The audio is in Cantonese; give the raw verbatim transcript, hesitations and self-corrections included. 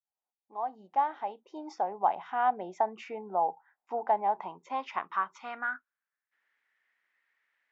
我而家喺天水圍蝦尾新村路，附近有停車場泊車嗎？